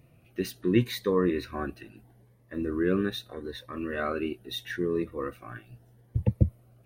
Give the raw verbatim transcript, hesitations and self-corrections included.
This bleak story is haunting, and the realness of this unreality is truly horrifying.